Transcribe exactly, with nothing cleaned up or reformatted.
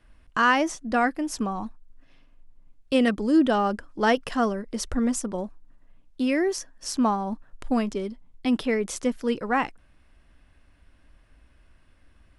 Eyes dark and small. In a blue dog, light color is permissible. Ears small, pointed, and carried stiffly erect.